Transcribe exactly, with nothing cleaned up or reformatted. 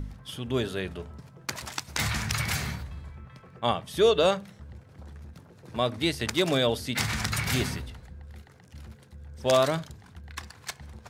Сюда зайду. А, все, да? Мак десять. Где мой эл си десять? Фара.